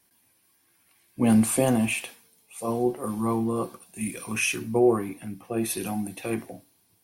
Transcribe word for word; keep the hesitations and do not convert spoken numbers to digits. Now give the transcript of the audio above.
When finished, fold or roll up the oshibori and place it on the table.